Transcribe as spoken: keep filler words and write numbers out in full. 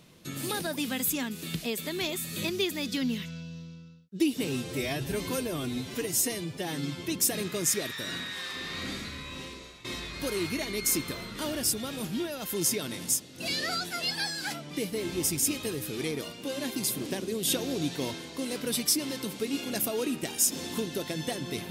Modo diversión, este mes en Disney Junior. Disney Teatro Colón presentan Pixar en concierto. Por el gran éxito, ahora sumamos nuevas funciones. Desde el diecisiete de febrero podrás disfrutar de un show único con la proyección de tus películas favoritas, junto a cantantes